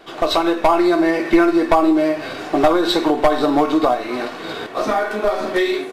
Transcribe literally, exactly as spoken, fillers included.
असांजे पाणीअ में पीअण जे पाणी में नवे सैकड़ो पॉइज़न मौजूदु आहे। हींअर असां अचूं था सभई